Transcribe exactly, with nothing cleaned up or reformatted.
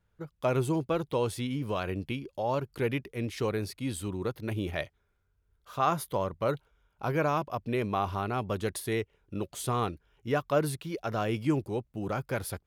قرضوں پر توسیعی وارنٹی اور credit insurance کی ضرورت نہیں ہے، خاص طور پر اگر آپ اپنے ماہانہ بجٹ سے نقصان یا قرض کی ادائیگیوں کو پورا کر سکتے ہیں۔